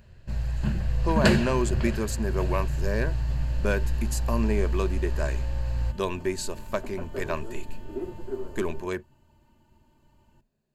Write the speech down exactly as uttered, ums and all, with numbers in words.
Oh, I know the Beatles never went there, but it's only a bloody detail. Don't be so fucking pedantic. Que l'on pourrait